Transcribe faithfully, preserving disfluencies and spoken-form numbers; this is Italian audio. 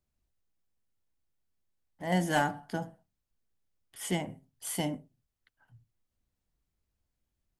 esatto, sì, sì.